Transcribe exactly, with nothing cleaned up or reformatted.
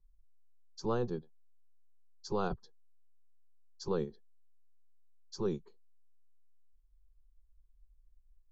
slanted, slapped, slate, sleek.